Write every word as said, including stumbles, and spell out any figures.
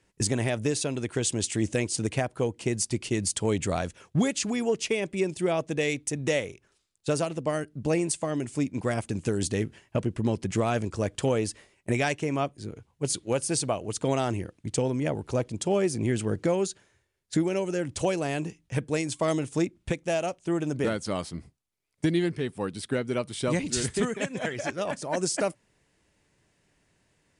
is going to have this under the Christmas tree thanks to the Capco Kids to Kids toy drive, which we will champion throughout the day today. So I was out at the bar, Blaine's Farm and Fleet in Grafton Thursday, helping promote the drive and collect toys. And a guy came up, he said, what's, what's this about? What's going on here? We told him, yeah, we're collecting toys, and here's where it goes. So we went over there to Toyland at Blaine's Farm and Fleet, picked that up, threw it in the bin. That's awesome. Didn't even pay for it. Just grabbed it off the shelf. Yeah, he just threw it in there. He said, oh, so all this stuff.